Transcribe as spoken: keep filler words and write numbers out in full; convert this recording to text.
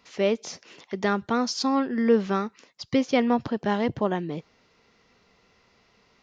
faite d'un pain sans levain spécialement préparé pour la messe.